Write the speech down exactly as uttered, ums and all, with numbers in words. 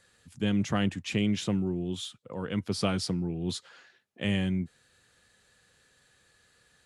them trying to change some rules or emphasize some rules. And